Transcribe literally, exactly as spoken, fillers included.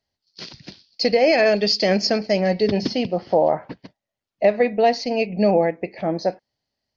Today I understand something I didn't see before. Every blessing ignored becomes a